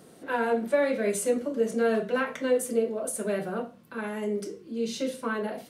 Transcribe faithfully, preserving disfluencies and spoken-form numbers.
Um, very, very simple. There's no black notes in it whatsoever, and you should find that